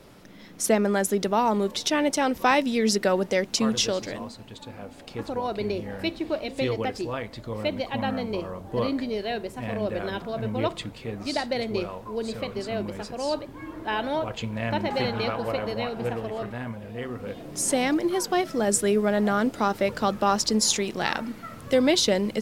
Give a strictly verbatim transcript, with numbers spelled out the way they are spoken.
Sam and Leslie Duvall moved to Chinatown five years ago with their two children. Part of this is also just to have kids walk in here and feel what it's like to go around the corner and borrow a book. And um, we have two kids as well, so in some ways it's watching them and thinking about what I want literally for them in their neighborhood. Sam and his wife Leslie run a nonprofit called Boston Street Lab. Their mission is